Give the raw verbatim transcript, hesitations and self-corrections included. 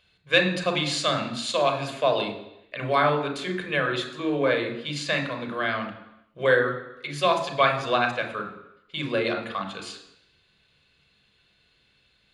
Then Tubby's son saw his folly, and while the two canaries flew away, he sank on the ground, where, exhausted by his last effort, he lay unconscious.